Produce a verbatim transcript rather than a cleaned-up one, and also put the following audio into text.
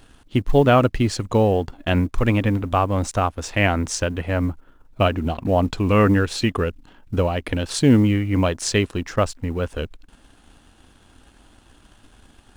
He pulled out a piece of gold, and putting it into Baba Mustapha's hand, said to him, "I do not want to learn your secret, though I can assume you, you might safely trust me with it."